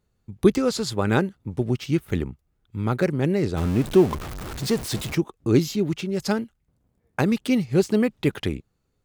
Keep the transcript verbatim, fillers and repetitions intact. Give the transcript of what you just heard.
بہٕ تہ ٲسٕس ونان بہٕ وٕچھِ یہ فلم مگر مےٚ نے زاننُے توٚگ ز ژٕ تہ چھکھ أزۍ یہ وٕچھنۍ یژھان۔ امہ کنۍ ہیٔژ نہٕ مےٚ ٹکٹٕے۔